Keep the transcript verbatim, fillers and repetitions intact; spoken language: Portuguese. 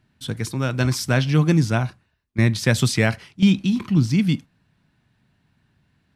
Isso é a questão da, da necessidade de organizar, né, de se associar. E, e inclusive...